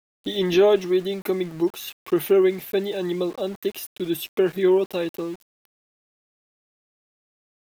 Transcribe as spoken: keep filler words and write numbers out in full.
He enjoyed reading comic books, preferring funny animal antics to the superhero titles.